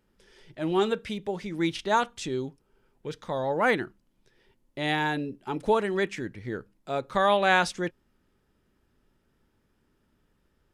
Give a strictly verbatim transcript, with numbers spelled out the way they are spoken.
And one of the people he reached out to was Carl Reiner. And I'm quoting Richard here. Uh, Carl asked Richard,